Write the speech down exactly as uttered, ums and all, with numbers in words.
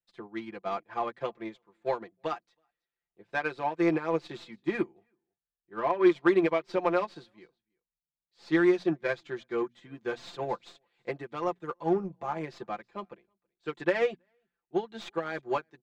to read about how a company is performing. But if that is all the analysis you do, you're always reading about someone else's view. Serious investors go to the source and develop their own bias about a company. So today, we'll describe what the